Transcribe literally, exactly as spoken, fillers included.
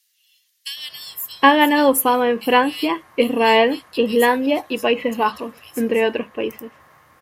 Ha ganado fama en Francia, Israel, Islandia y Países Bajos, entre otros países.